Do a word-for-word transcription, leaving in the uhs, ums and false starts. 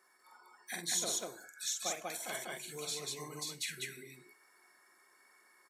And so, despite the fact that he was a Roman centurion,